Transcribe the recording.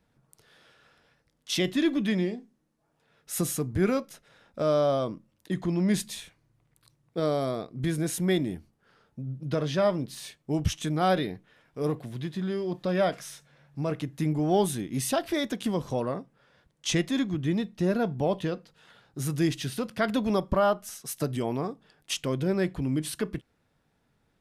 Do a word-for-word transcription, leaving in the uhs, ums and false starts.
Четири години се събират а, икономисти, а, бизнесмени, държавници, общинари, ръководители от Аякс, маркетинголози и всякакви и такива хора. Четири години те работят, за да изчислят как да го направят стадиона, че той да е на икономическа печалба.